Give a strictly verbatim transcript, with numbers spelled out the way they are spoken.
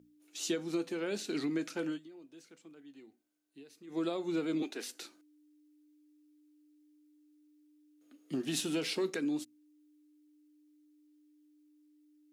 Si elle vous intéresse, je vous mettrai le lien en description de la vidéo. Et à ce niveau-là, vous avez mon test. Une visseuse à choc annonce